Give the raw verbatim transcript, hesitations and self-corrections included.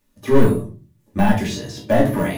through mattresses, bed frames,